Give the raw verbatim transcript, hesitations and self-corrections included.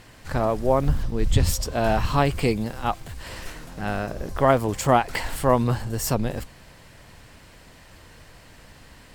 Car one, we're just uh, hiking up uh, gravel track from the summit of